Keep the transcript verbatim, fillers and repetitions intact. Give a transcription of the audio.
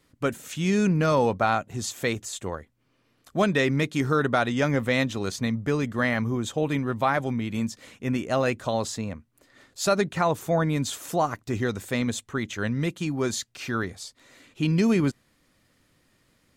but few know about his faith story. One day, Mickey heard about a young evangelist named Billy Graham who was holding revival meetings in the L A Coliseum. Southern Californians flocked to hear the famous preacher, and Mickey was curious. He knew he was